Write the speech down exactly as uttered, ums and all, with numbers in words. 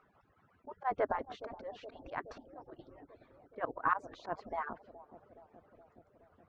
Unweit der beiden Städte stehen die antiken Ruinen der Oasenstadt Merv.